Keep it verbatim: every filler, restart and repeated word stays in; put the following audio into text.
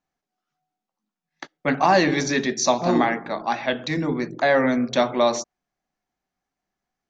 When I visited South America, I had dinner with Aaron Douglas.